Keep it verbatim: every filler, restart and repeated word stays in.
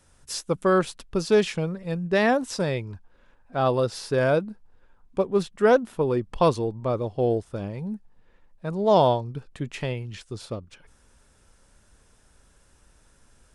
"It's the first position in dancing," Alice said, but was dreadfully puzzled by the whole thing, and longed to change the subject.